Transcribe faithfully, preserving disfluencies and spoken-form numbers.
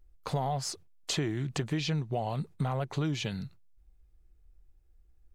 Class two, Division one, Malocclusion.